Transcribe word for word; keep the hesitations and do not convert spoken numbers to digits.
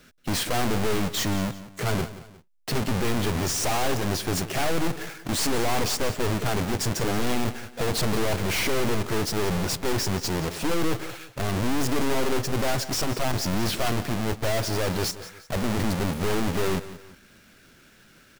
He's found a way to kind of take advantage of his size and his physicality. You see a lot of stuff where he kind of gets into the lane, holds somebody off of his shoulder and creates a little bit of space, and it's a little floater. Um, he is getting all the way to the basket sometimes. He is finding people with passes. I just, I think that he's been very, very